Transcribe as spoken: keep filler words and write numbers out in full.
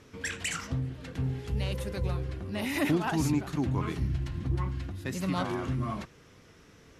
Neću da gledam. Ne, kulturni krugovi. Festival.